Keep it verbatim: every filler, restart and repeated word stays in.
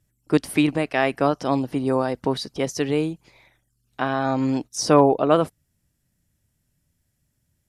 good feedback I got on the video I posted yesterday. Um, so a lot of